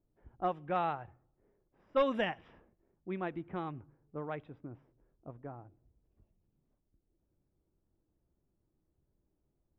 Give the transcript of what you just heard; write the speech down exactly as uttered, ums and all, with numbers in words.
of God, so that we might become the righteousness of God.